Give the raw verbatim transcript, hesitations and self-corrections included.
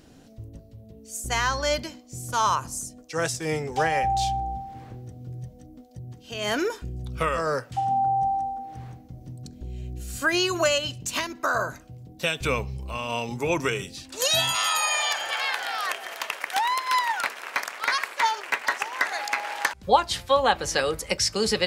Salad sauce. Dressing ranch. Him. Her. Freeway temper. Tantrum. Um, road rage. Yeah! Awesome! Watch full episodes, exclusive